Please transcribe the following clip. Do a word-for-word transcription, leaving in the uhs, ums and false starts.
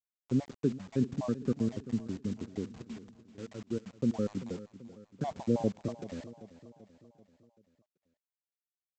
The next benchmark for me, I think, is number six. I've read somewhere that top wall